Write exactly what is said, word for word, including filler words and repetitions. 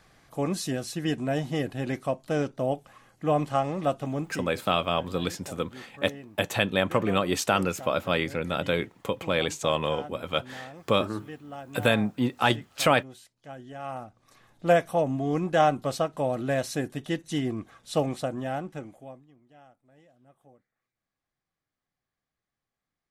คนเสียชีวิตในเหตุเฮลิคอปเตอร์ตกรวมทั้งรัฐมนตรี on those five albums and listen to them attentively. I'm probably not your standard Spotify user in that I don't put playlists on or whatever. But then I tried และข้อมูลด้านประชากรและเศรษฐกิจจีนส่งสัญญาณถึงความยุ่งยากในอนาคต